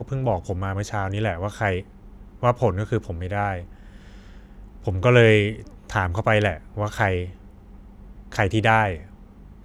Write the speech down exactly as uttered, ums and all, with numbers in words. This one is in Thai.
เพิ่งบอกผมมาเมื่อเช้านี้แหละว่าใครว่าผลก็คือผมไม่ได้ผมก็เลยถามเข้าไปแหละว่าใครใครที่ได้